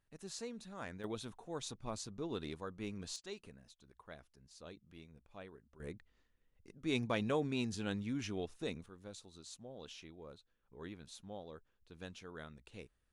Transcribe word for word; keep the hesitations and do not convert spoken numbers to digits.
At the same time, there was of course a possibility of our being mistaken as to the craft in sight being the pirate brig, it being by no means an unusual thing for vessels as small as she was, or even smaller, to venture round the Cape.